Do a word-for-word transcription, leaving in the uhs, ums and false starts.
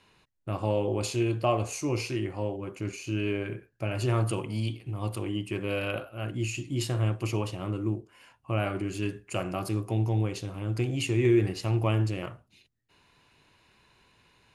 然后我是到了硕士以后，我就是本来是想走医，然后走医觉得呃医学医生好像不是我想要的路，后来我就是转到这个公共卫生，好像跟医学又有点相关这样。